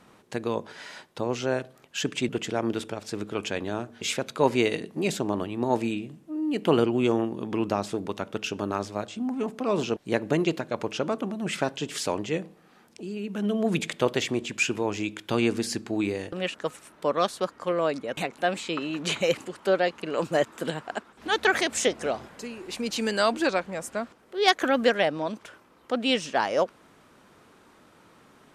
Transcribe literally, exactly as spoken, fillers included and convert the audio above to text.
Tego to, że szybciej docieramy do sprawcy wykroczenia. Świadkowie nie są anonimowi, nie tolerują brudasów, bo tak to trzeba nazwać i mówią wprost, że jak będzie taka potrzeba, to będą świadczyć w sądzie i będą mówić, kto te śmieci przywozi, kto je wysypuje. Mieszka w porosłych koloniach. Jak tam się idzie, półtora kilometra. No trochę przykro. Czyli śmiecimy na obrzeżach miasta? Jak robię remont, podjeżdżają.